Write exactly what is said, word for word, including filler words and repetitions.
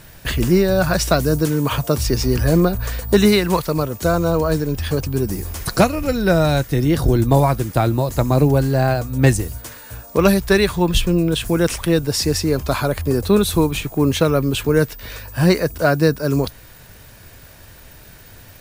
داخلية استعدادا للمحطات السياسية الهامة اللي هي المؤتمر بتاعنا وأيضا الانتخابات البلدية. تقرر التاريخ والموعد متاع المؤتمر ولا مازال؟ والله التاريخ هو مش من شمولات القيادة السياسية متاع حركة نداء تونس، هو باش يكون إن شاء الله من شمولات هيئة أعداد المؤتمر.